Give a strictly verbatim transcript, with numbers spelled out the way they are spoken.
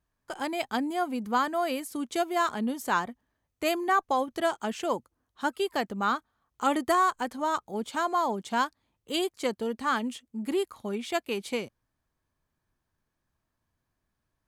અને અન્ય વિદ્વાનોએ સૂચવ્યા અનુસાર, તેમના પૌત્ર અશોક હકીકતમાં અડધા અથવા ઓછામાં ઓછા એક ચતુર્થાંશ ગ્રીક હોઈ શકે છે.